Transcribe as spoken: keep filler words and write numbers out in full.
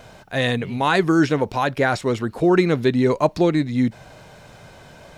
And my version of a podcast was recording a video, uploading to YouTube,